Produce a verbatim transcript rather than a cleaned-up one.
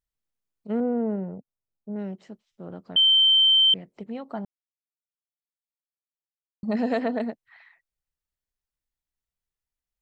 うん。うん、ちょっとだから、やってみようかな。